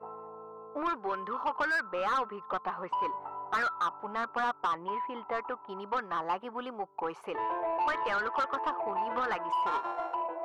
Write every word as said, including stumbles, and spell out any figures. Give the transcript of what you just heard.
মোৰ বন্ধুসকলৰ বেয়া অভিজ্ঞতা হৈছিল আৰু আপোনাৰ পৰা পানীৰ ফিল্টাৰটো কিনিব নালাগে বুলি মোক কৈছিল। মই তেওঁলোকৰ কথা শুনিব লাগিছিল।